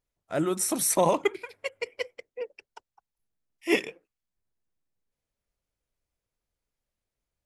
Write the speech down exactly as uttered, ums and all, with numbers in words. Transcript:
قال له ده صرصار.